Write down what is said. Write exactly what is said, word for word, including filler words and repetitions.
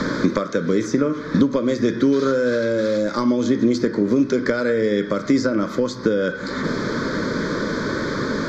în partea băieților. După meci de tur am auzit niște cuvinte care Partizan a fost